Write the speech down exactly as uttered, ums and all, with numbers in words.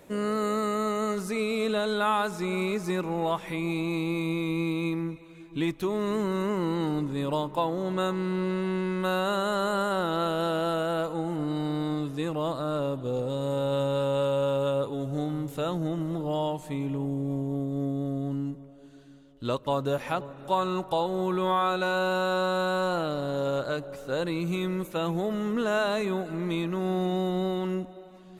تنزيل العزيز الرحيم لتنذر قوما ما أنذر آباؤهم فهم غافلون لقد حق القول على أكثرهم فهم لا يؤمنون